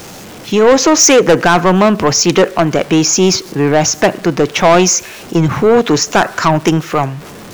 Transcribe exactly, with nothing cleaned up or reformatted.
He also said the government proceeded on that basis with respect to the choice in who to start counting from.